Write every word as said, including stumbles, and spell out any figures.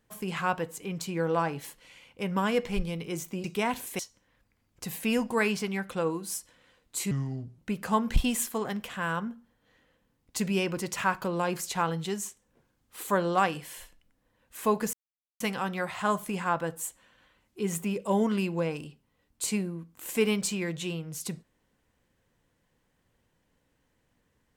healthy habits into your life, in my opinion, is the to get fit, to feel great in your clothes, to become peaceful and calm, to be able to tackle life's challenges for life. Focusing on your healthy habits is the only way to fit into your genes, to